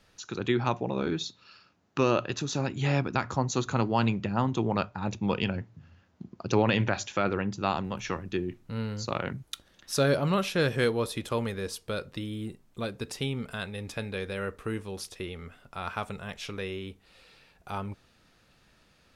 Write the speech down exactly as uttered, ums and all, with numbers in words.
because I do have one of those. But it's also like, yeah, but that console's kind of winding down. Do I want to add more, you know, I don't want to invest further into that. I'm not sure I do. Mm. So, so I'm not sure who it was who told me this, but the like the team at Nintendo, their approvals team, uh, haven't actually um,